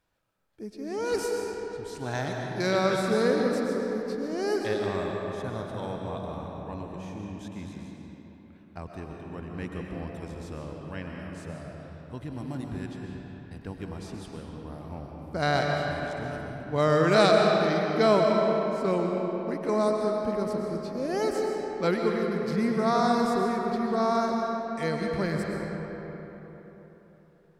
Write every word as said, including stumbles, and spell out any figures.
Bitches. Some slag. You know what I'm saying? Bitches. And uh, shout out to all my uh, run over shoes skeezers out there with the ruddy makeup on because it's uh, raining outside. Go get my money, bitch, and don't get my seats wet on the ride home. Facts. Word up. There you go. So we go out there and pick up some bitches. Like we go get the G-Ride, so we get the G-Ride, and we playing some